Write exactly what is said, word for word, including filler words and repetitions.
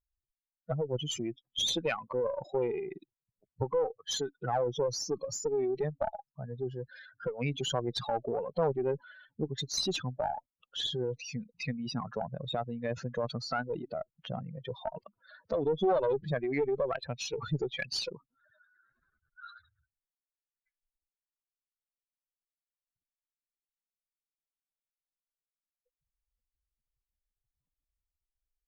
然后我就属于吃两个会不够吃，然后我做四个，四个有点饱，反正就是很容易就稍微超过了。但我觉得如果是七成饱是挺挺理想的状态，我下次应该分装成三个一袋，这样应该就好了。但我都做了，我不想留月留到晚上吃，我就都全吃了。